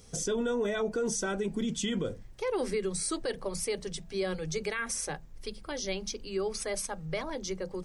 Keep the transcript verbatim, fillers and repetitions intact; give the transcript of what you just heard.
ação não é alcançada em Curitiba. Quer ouvir um super concerto de piano de graça? Fique com a gente e ouça essa bela dica cultural.